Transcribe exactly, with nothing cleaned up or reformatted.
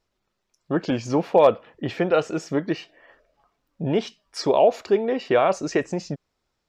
Wirklich, sofort. Ich finde, das ist wirklich nicht zu aufdringlich. Ja, es ist jetzt nicht die